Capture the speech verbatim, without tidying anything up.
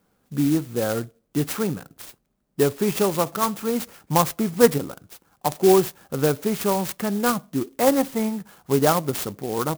be their detriment. The officials of countries must be vigilant. Of course, the officials cannot do anything without the support of